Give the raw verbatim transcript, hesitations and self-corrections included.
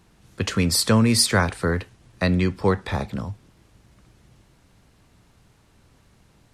between Stony Stratford and Newport Pagnell.